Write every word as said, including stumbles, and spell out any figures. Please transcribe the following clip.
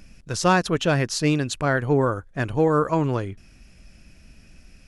The sights which I had seen inspired horror, and horror only.